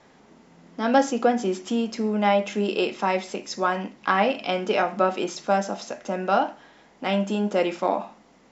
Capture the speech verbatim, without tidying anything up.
Number Sequence is T two nine three eight five six one I and date of birth is first of September nineteen thirty four